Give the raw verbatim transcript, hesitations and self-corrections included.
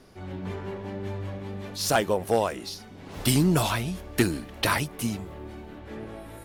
Sài Gòn Voice, tiếng nói từ trái tim.